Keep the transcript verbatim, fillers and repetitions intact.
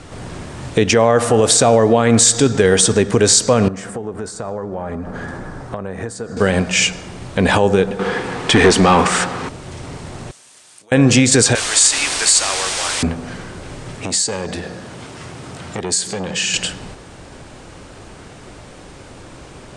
A jar full of sour wine stood there, so they put a sponge full of the sour wine on a hyssop branch and held it to his mouth. When Jesus had received the sour wine, he said, "It is finished."